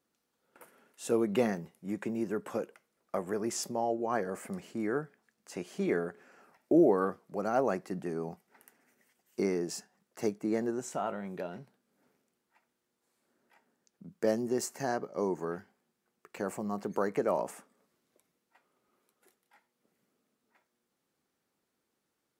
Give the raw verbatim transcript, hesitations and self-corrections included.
So again, you can either put a really small wire from here to here, or what I like to do is take the end of the soldering gun, bend this tab over, be careful not to break it off,